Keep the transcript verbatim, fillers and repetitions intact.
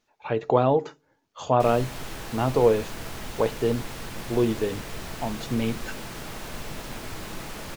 Rhaid gweld, chwarae, nad oedd, wedyn, blwyddyn, ond nid.